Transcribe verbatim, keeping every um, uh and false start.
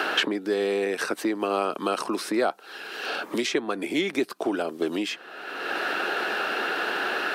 השמיד חצי מה, מהאוכלוסייה. מי שמנהיג את כולם ומי ש...